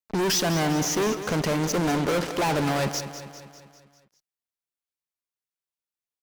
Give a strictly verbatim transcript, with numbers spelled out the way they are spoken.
Wuchananssi contains a number of flavonoids.